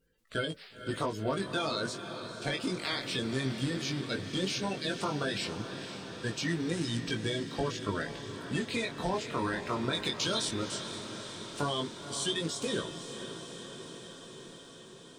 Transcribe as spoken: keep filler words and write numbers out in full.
Okay? Because what it does, taking action then gives you additional information that you need to then course correct. You can't course correct or make adjustments from sitting still.